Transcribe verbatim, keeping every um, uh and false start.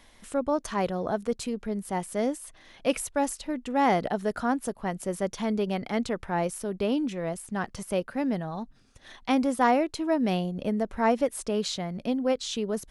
title of the two princesses, expressed her dread of the consequences attending an enterprise so dangerous, not to say criminal, and desired to remain in the private station in which she was